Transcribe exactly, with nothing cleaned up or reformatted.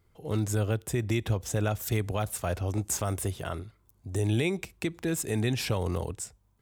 unsere C D-Topseller Februar zweitausendzwanzig an. Den Link gibt es in den Shownotes.